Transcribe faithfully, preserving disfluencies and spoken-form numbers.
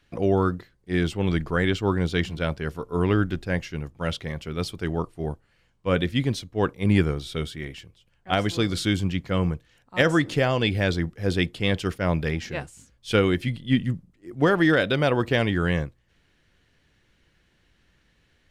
Org is one of the greatest organizations out there for earlier detection of breast cancer. That's what they work for. But if you can support any of those associations, Absolutely. Obviously the Susan G. Komen, Absolutely. Every county has a has a cancer foundation. Yes. So if you, you, you wherever you're at, doesn't matter what county you're in,